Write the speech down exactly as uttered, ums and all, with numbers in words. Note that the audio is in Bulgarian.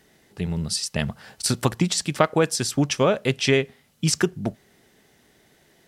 имунна система. Фактически това, което се случва, е, че искат